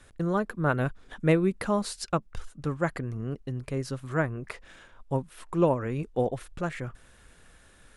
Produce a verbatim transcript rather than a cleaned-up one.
In like manner, may we cast up the reckoning in case of rank, of glory, or of pleasure.